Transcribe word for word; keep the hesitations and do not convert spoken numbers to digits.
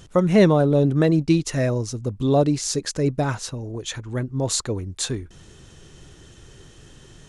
From him I learned many details of the bloody six-day battle which had rent Moscow in two.